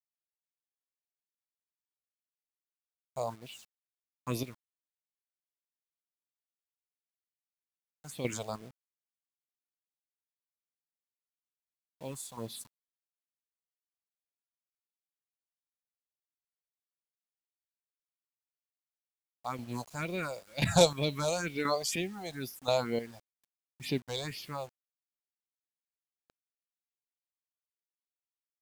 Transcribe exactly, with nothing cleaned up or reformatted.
Tamamdır. Hazırım. Ne soracaksın abi? Olsun olsun. Abi bu kadar da bana reva- şey mi veriyorsun abi öyle? Bir şey beleş mi aldın?